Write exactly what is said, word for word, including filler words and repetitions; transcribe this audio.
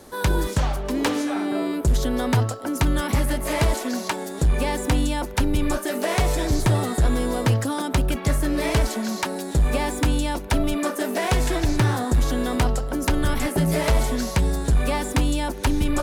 Mm, pushing on my buttons with no hesitation. Gas me up, give me motivation. So tell me where we can't pick a destination. Gas me up, give me motivation now. Pushing on my buttons with no hesitation. Gas me up, give me motivation.